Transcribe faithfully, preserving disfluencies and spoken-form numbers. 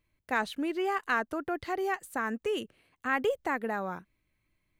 ᱠᱟᱥᱢᱤᱨ ᱨᱮᱭᱟᱜ ᱟᱛᱳ ᱴᱚᱴᱷᱟ ᱨᱮᱭᱟᱜ ᱥᱟᱹᱱᱛᱤ ᱟᱹᱰᱤ ᱛᱟᱜᱲᱟᱣᱟ ᱾